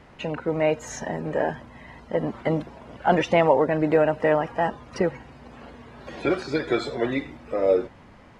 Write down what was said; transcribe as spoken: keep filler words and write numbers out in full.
crewmates and, uh, and and understand what we're going to be doing up there like that too. So this is it, because when you uh,